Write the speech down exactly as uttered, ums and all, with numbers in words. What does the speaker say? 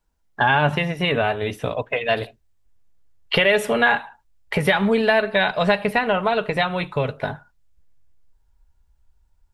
Ah, sí, sí, sí, dale, listo. Ok, dale. ¿Quieres una que sea muy larga? O sea, que sea normal o que sea muy corta.